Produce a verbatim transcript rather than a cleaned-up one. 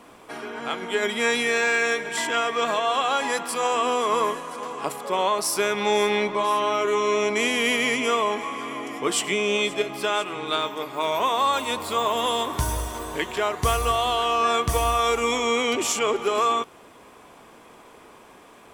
هم گریه شبهای تو هفت آسمون بارونی و خشکیده تر لبهای تو کربلا بارون شد.